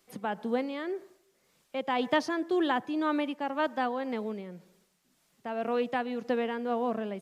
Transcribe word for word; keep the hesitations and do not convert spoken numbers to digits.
bat duenean, eta aita santu latinoamerikar bat dagoen egunean. Eta berrogeita bi urte beranduago horrela